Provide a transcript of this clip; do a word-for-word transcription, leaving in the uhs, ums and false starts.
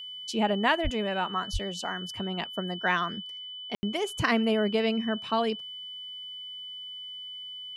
She had another dream about monsters' arms coming up from the ground. And this time they were giving her Polly